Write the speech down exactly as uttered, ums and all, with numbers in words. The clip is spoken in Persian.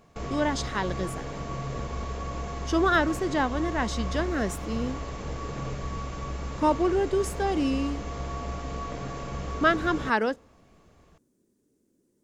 دورش حلقه زدند. شما عروس جوان رشید جان هستی؟ کابل رو دوست داری؟ من هم هرات